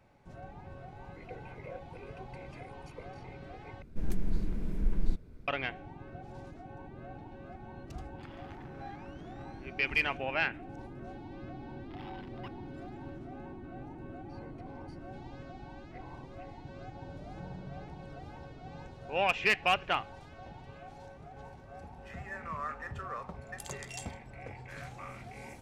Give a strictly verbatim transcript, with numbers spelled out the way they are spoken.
பாருங்க இப்போ எப்படி நான் போவேன்? ஓ ஷிட், பார்த்துட்டான்.